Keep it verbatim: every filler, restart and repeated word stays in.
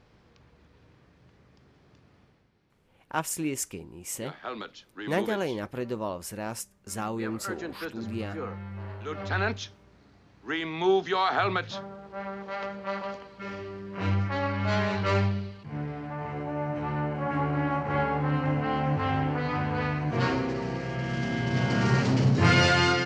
A v Sliežskej Nise naďalej napredoval vzrast záujemcov o štúdia. Lieutenant, remove your helmet.